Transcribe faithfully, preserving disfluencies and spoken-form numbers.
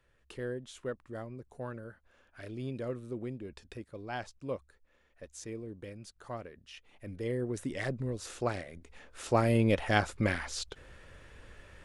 Carriage swept round the corner. I leaned out of the window to take a last look at Sailor Ben's cottage, and there was the Admiral's flag flying at half-mast.